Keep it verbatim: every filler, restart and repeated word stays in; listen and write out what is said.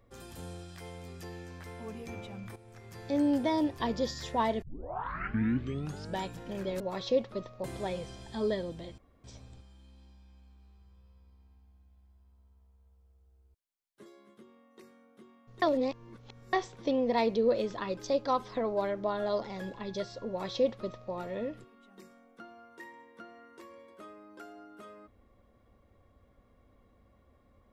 And then I just try to back in there, wash it with four plays a little bit. So next thing that I do is I take off her water bottle and I just wash it with water.